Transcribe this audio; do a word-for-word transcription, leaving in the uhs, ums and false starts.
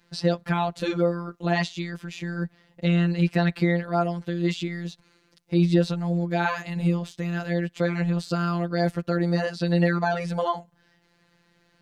helped Kyle too last year for sure, and he kind of carrying it right on through this year's. He's just a normal guy, and he'll stand out there to trailer and he'll sign autograph for thirty minutes, and then everybody leaves him alone.